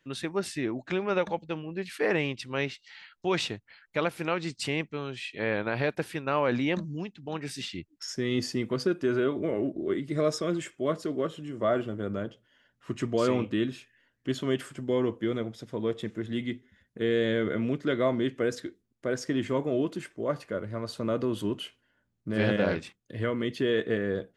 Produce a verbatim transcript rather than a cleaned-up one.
Não sei você, o clima da Copa do Mundo é diferente, mas, poxa, aquela final de Champions, é, na reta final ali, é muito bom de assistir. Sim, sim, com certeza. Eu, eu- em relação aos esportes, eu gosto de vários, na verdade. Futebol é um Sim, deles, principalmente futebol europeu, né? Como você falou, a Champions League é, é muito legal mesmo. Parece que, parece que eles jogam outro esporte, cara, relacionado aos outros, né? verdade. Realmente é.